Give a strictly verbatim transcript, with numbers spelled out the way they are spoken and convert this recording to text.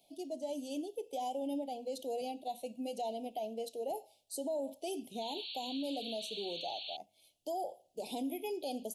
की बजाय ये नहीं कि तैयार होने में टाइम वेस्ट हो रहा है या ट्रैफिक में जाने में टाइम वेस्ट हो रहा है, सुबह उठते ही ध्यान काम में लगना शुरू हो जाता है। तो हंड्रेड एंड टेन